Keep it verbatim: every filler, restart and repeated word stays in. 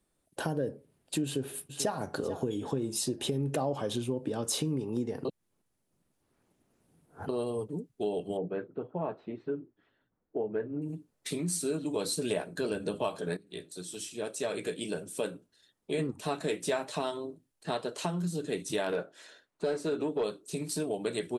它的就是价格会会是偏高，还是说比较亲民一点？呃，如果我们的话，其实我们平时如果是两个人的话，可能也只是需要叫一个一人份，因为它可以加汤，它的汤是可以加的。但是如果平时我们也不